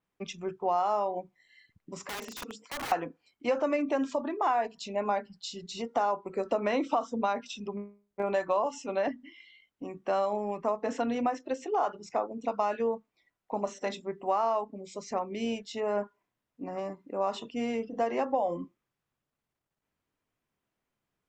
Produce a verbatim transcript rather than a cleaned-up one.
virtual, buscar esse tipo de trabalho. E eu também entendo sobre marketing, né? Marketing digital, porque eu também faço marketing do meu negócio, né? Então, eu estava pensando em ir mais para esse lado, buscar algum trabalho como assistente virtual, como social media, né? Eu acho que, que daria bom.